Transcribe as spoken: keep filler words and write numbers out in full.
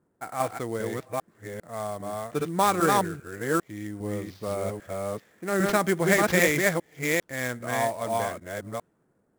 out the way with um, uh, the moderator. He was, uh, uh, you know, some people, hey, hey, and all of that.